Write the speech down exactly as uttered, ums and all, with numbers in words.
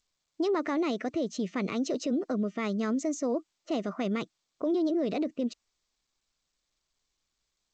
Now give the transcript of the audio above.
Những báo cáo này có thể chỉ phản ánh triệu chứng ở một vài nhóm dân số, trẻ và khỏe mạnh, cũng như những người đã được tiêm chủng.